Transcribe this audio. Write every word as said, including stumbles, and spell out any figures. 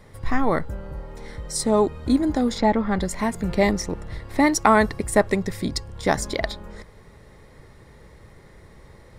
power. So even though Shadowhunters has been cancelled, fans aren't accepting defeat just yet.